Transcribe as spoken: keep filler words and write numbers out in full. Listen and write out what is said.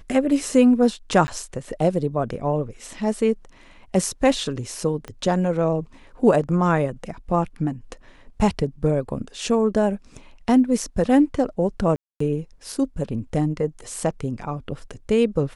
Everything was just as everybody always has it, especially so the general, who admired the apartment, patted Berg on the shoulder, and with parental authority superintended the setting out of the table